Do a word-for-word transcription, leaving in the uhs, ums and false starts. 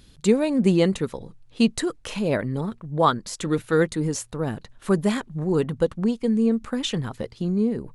During the interval, he took care not once to refer to his threat, for that would but weaken the impression of it, he knew.